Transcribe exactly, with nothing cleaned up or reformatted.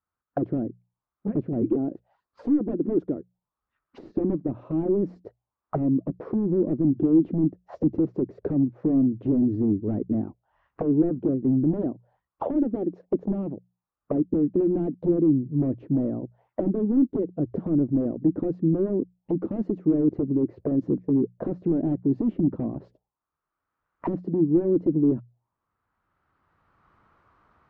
That's right. That's right. Uh, sealed by the Coast Guard. Some of the highest um, approval of engagement statistics come from Gen Z right now. They love getting the mail. Part of that, it's, it's novel, right? They're, they're not getting much mail, and they won't get a ton of mail because mail, because it's relatively expensive, the customer acquisition cost has to be relatively